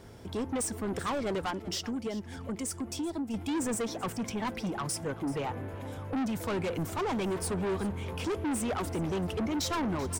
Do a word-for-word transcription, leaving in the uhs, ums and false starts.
Ergebnisse von drei relevanten Studien und diskutieren, wie diese sich auf die Therapie auswirken werden. Um die Folge in voller Länge zu hören, klicken Sie auf den Link in den Shownotes.